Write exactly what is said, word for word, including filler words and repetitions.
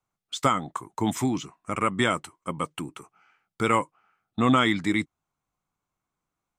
stanco, confuso, arrabbiato, abbattuto. Però non hai il diritto